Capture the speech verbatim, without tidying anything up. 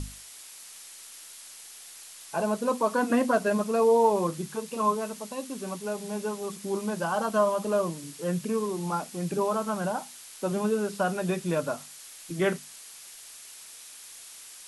अरे मतलब पकड़ नहीं पाते, मतलब वो दिक्कत क्या हो गया था पता है तुझे? मतलब मैं जब स्कूल में जा रहा था, मतलब एंट्री एंट्री हो रहा था मेरा, तभी मुझे सर ने देख लिया था गेट